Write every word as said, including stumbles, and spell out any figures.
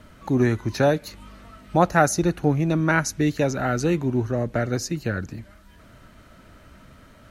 گروه کوچک، ما تأثیر توهین محض به یکی از اعضای گروه را بررسی کردیم.